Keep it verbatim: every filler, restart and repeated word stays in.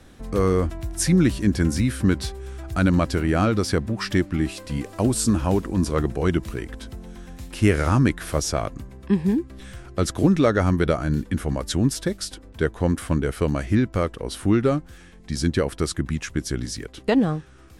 Äh, ziemlich intensiv mit einem Material, das ja buchstäblich die Außenhaut unserer Gebäude prägt. Keramikfassaden. Mhm. Als Grundlage haben wir da einen Informationstext, der kommt von der Firma Hilpert aus Fulda. Die sind ja auf das Gebiet spezialisiert. Genau.